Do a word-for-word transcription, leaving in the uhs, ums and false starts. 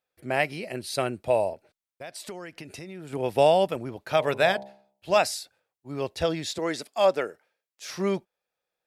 Maggie and son Paul. That story continues to evolve, and we will cover that. Plus, we will tell you stories of other true